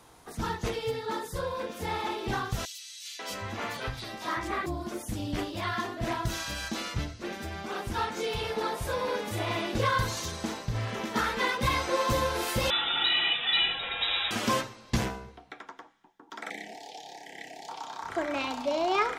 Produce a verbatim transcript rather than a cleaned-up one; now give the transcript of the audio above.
Skočilo sunce još, pa nam usija brod. Odskočilo sunce još, pa na nebu usija. Ponedeljak,